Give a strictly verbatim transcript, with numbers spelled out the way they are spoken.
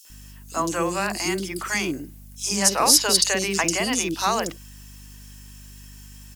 Moldova, and Ukraine. He has also studied identity politics